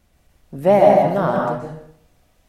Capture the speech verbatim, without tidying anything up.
Vävnad.